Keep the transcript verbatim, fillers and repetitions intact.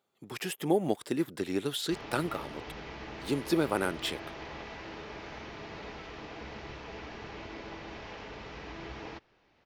بہٕ چھس تمو مختلف دلیلو سۭتۍ تنگ آمت یم ژٕ مےٚ ونان چھکھ۔